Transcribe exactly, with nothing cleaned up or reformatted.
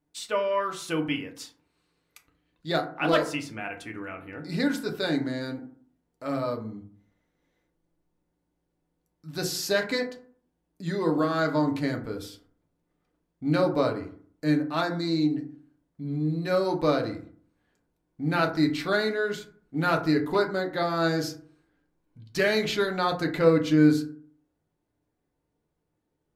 star, so be it. Yeah. I'd well, like to see some attitude around here. Here's the thing, man. Um, the second you arrive on campus, nobody, and I mean nobody, not the trainers, not the equipment guys, dang sure not the coaches,